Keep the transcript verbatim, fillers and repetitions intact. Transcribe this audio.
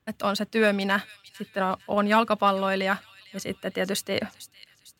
että on se työ minä, sitten on jalkapalloilija ja sitten tietysti